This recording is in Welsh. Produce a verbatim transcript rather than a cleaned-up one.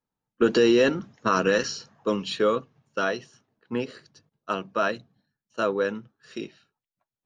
Blodeuyn, Paris, bownsio, saeth, cnicht, Alpau, Samhain, chyff.